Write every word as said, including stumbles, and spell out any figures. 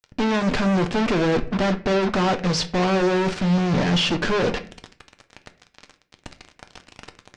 And come to think of it, that boat got as far away from me as she could.